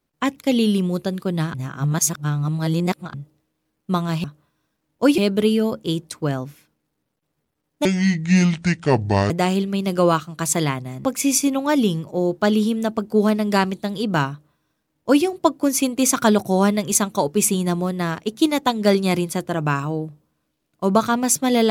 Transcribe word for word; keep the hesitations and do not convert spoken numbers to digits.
at kalilimutan ko na na ama sa kangam nga linakan. Mga he- o Hebreo eight twelve. Nagigilty ka ba? Dahil may nagawa kang kasalanan, pagsisinungaling o palihim na pagkuha ng gamit ng iba, o yung pagkonsinti sa kalokohan ng isang kaopisina mo na ikinatanggal niya rin sa trabaho. O baka mas malala